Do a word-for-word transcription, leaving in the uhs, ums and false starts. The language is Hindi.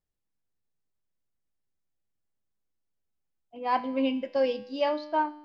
यार हिंट तो एक ही है उसका।